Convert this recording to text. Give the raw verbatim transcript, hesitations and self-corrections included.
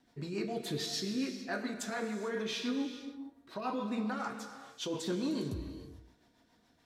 Be able to see it every time you wear the shoe? Probably not. So to me,